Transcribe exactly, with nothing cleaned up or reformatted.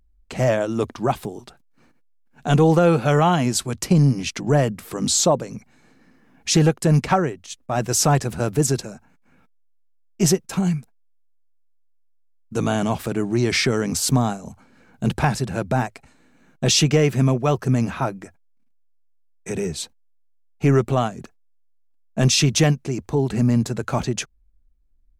Care looked ruffled, and although her eyes were tinged red from sobbing, she looked encouraged by the sight of her visitor. "Is it time?" The man offered a reassuring smile and patted her back as she gave him a welcoming hug. "It is," he replied, and she gently pulled him into the cottage.